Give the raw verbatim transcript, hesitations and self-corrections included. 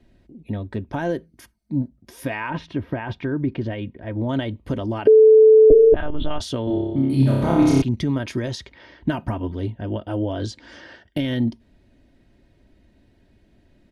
you know, good pilot fast or faster because I, I one, I put a lot of, I was also, you know, probably taking too much risk. Not probably, I, I was. And